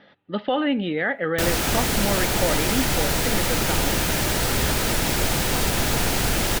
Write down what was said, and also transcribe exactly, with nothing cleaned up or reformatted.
The following year, he released sophomore recording for Signature Sound.